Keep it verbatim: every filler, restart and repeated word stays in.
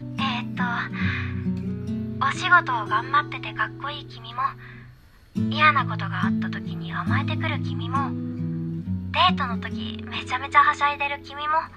えっとお仕事を頑張っててかっこいい君も、嫌なことがあった時に甘えてくる君も、デートの時めちゃめちゃはしゃいでる君も、